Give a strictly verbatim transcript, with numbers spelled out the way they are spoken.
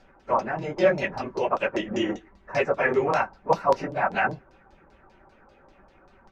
ก่อนหน้านี้เกี้ยงเห็นทำตัวปกติดีใครจะไปรู้ล่ะว่าเขาคิดแบบนั้น